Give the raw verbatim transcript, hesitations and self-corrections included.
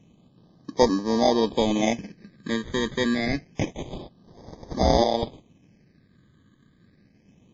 Put the model on there. Then see it in there. Bye.